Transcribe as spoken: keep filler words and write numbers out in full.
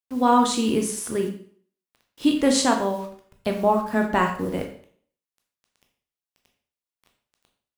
while she is asleep. Hit the shovel and mark her back with it.